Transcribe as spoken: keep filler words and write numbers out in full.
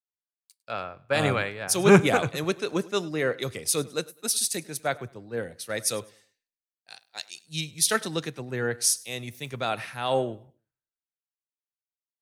Uh, but anyway, um, yeah. So with, yeah, and with the with the lyric, okay. So let's let's just take this back with the lyrics, right? So uh, you you start to look at the lyrics and you think about how